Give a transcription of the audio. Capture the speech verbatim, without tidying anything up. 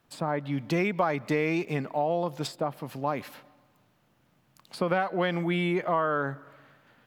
beside you day by day in all of the stuff of life. So that when we are